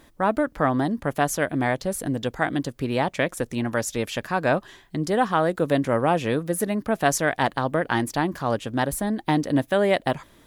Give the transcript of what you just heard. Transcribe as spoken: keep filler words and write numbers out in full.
Robert Perlman, Professor Emeritus in the Department of Pediatrics at the University of Chicago, and Didahali Govindra Raju, Visiting Professor at Albert Einstein College of Medicine and an affiliate at